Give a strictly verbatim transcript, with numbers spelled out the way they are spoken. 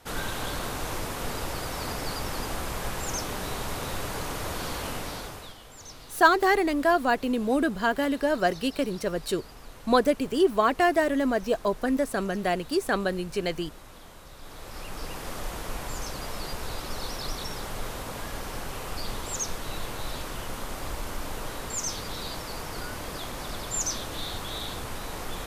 సాధారణంగా వాటిని మూడు భాగాలుగా వర్గీకరించవచ్చు. మొదటిది వాటాదారుల మధ్య ఒప్పంద సంబంధానికి సంబంధించినది.